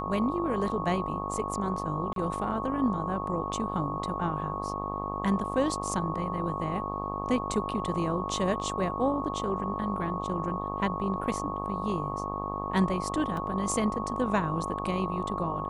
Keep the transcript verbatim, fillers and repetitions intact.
When you were a little baby, six months old, your father and mother brought you home to our house. And the first Sunday they were there, they took you to the old church where all the children and grandchildren had been christened for years. And they stood up and assented to the vows that gave you to God.